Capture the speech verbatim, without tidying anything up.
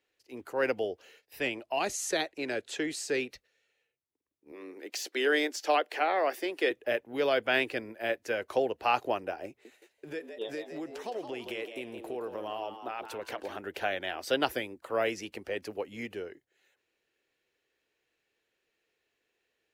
incredible thing. I sat in a two-seat mm, experience type car, I think, at, at Willowbank and at uh, Calder Park one day. That, yeah. that would probably get in quarter of a mile up to a couple of hundred K an hour. So nothing crazy compared to what you do.